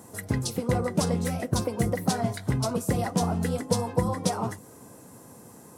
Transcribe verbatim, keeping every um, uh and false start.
You think we're apologetic? I think we're defiant. Mommy say I gotta be a go, go, get off.